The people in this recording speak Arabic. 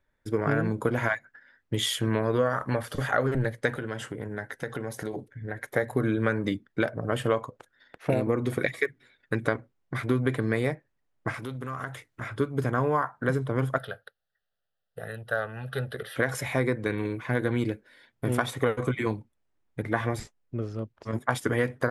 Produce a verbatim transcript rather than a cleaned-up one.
نسبة معينة مم. من كل حاجة. مش الموضوع مفتوح قوي انك تاكل مشوي، انك تاكل مسلوق، انك تاكل مندي، لا ملهاش علاقة. يعني فاهم. برضو في الاخر انت محدود بكمية، محدود بنوع اكل، محدود بتنوع لازم تعمله في اكلك. يعني انت ممكن ت- الفراخ صحية جدا وحاجة جميلة، ما مم. ينفعش تاكلها كل يوم. اللحمة ما بالظبط. ينفعش تبقى هي